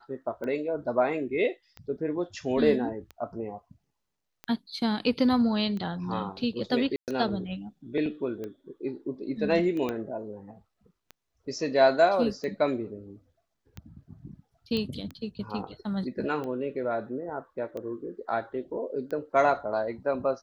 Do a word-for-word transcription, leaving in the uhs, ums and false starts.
में पकड़ेंगे और दबाएंगे तो फिर वो छोड़े ना हम्म अपने आप। अच्छा, इतना मोयन डालना है, हाँ ठीक है, उसमें तभी इतना, खस्ता बनेगा। बिल्कुल बिल्कुल इ- उत- इतना हम्म ही मोयन डालना है, इससे ज्यादा और ठीक इससे है, कम भी नहीं। ठीक है, ठीक है, हाँ, ठीक है, समझ गई। इतना होने के बाद में आप क्या करोगे कि आटे को एकदम कड़ा कड़ा एकदम बस